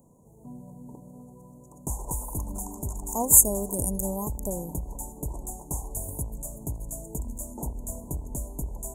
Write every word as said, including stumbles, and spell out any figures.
Also, the Indoraptor.